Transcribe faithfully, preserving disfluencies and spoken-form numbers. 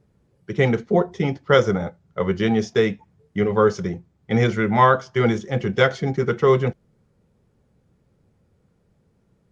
became the fourteenth president of Virginia State University. In his remarks during his introduction to the Trojan